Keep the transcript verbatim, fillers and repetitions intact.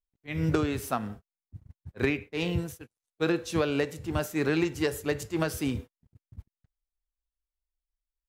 Hinduism retains spiritual legitimacy, religious legitimacy.